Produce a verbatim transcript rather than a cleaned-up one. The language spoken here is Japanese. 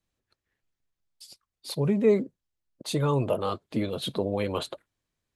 それで違うんだなっていうのはちょっと思いました。